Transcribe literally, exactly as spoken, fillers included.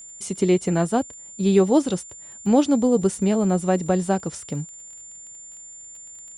Десятилетия назад ее возраст можно было бы смело назвать бальзаковским.